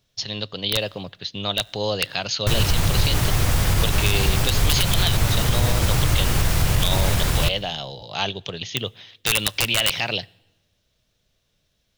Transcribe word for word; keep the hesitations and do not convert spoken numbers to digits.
saliendo con ella era como que pues no la puedo dejar sola al cien por ciento porque pues me siento mal, o sea, no, no porque no, no pueda o algo por el estilo, pero no quería dejarla.